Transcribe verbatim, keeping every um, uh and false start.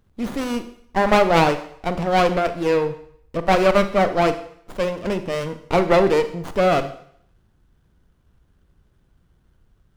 You see, all my life, until I met you, if I ever felt like saying anything, I wrote it instead.